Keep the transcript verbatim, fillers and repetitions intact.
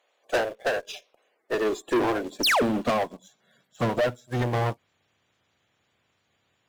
total pitch, it is two hundred sixteen thousandths. So that's the amount